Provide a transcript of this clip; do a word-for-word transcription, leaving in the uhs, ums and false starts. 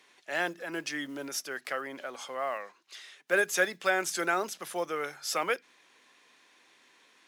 and Energy Minister Karine El-Khoury. Bennett said he plans to announce before the summit